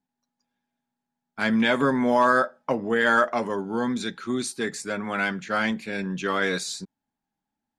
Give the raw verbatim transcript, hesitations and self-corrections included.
I'm never more aware of a room's acoustics than when I'm trying to enjoy a snack.